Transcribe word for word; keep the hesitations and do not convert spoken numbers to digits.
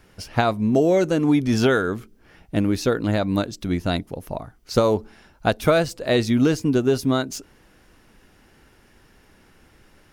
have more than we deserve, and we certainly have much to be thankful for. So I trust as you listen to this month's